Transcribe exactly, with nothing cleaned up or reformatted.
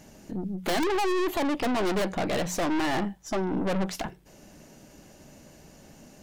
den har ungefär lika många deltagare som, som vår högsta.